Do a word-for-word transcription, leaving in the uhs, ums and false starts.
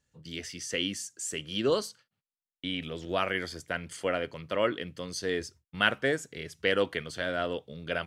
dieciséis seguidos y los Warriors están fuera de control. Entonces, martes, eh, espero que nos haya dado un gran